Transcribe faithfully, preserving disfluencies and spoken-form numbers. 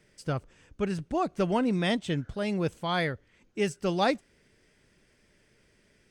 stuff. But his book, the one he mentioned, Playing with Fire, is delightful.